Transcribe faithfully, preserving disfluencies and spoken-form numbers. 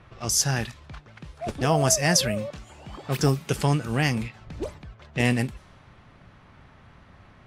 outside, but no one was answering until the phone rang, and an